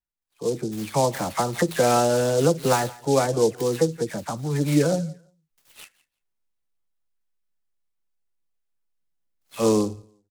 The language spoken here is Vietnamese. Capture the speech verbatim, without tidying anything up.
Tôi thường cho cả fan thích uh, Love Live School Idol Project với cả Thắng Vũ Hiếu Nghĩa. Ừ.